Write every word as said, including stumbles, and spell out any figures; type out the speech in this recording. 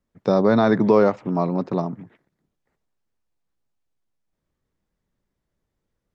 انت باين عليك ضايع في المعلومات العامة.